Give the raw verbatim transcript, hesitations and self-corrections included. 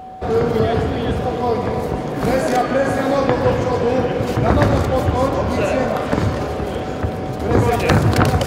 Spokojnie. Presja, presja nogą do przodu. Na nogę podchodź, nic nie ma. Presja, presja.